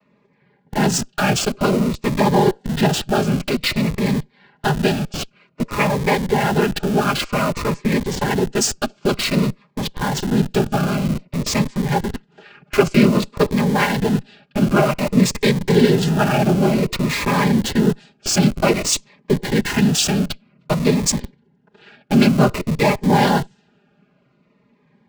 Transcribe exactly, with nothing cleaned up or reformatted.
As I suppose the devil just wasn't a champion of bats, the crowd that gathered to watch Frau Trophea decided this affliction was possibly divine and sent from heaven. Trophea was put in a wagon and brought at least a day's ride away to a shrine to Saint Vitus, the patron saint of dancing. And they looked at, well,